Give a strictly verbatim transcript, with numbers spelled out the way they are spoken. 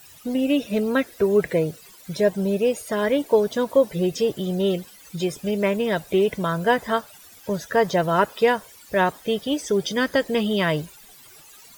मेरी हिम्मत टूट गई जब मेरे सारे कोचों को भेजे ईमेल जिसमें मैंने अपडेट मांगा था, उसका जवाब क्या प्राप्ति की सूचना तक नहीं आई।